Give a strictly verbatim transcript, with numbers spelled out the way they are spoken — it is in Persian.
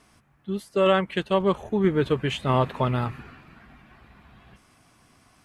دوست دارم کتاب خوبی به تو پیشنهاد کنم.